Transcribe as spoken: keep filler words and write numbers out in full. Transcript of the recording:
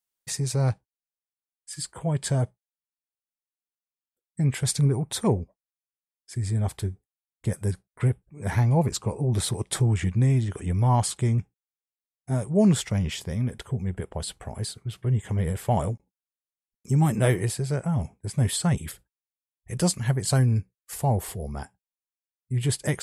this is a this is quite a interesting little tool. It's easy enough to get the grip the hang of. It's got all the sort of tools you'd need. You've got your masking. Uh, one strange thing that caught me a bit by surprise was when you come here to file, you might notice there's a, oh, there's no save. It doesn't have its own file format. You just